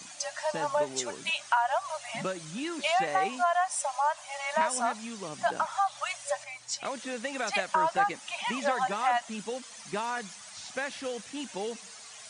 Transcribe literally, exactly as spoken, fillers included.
says the Lord. But you say, how have you loved us? I want you to think about that for a second. These are God's people, God's special people,